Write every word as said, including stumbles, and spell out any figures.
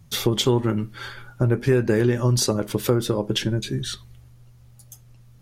for children and appear daily on site for photo opportunities.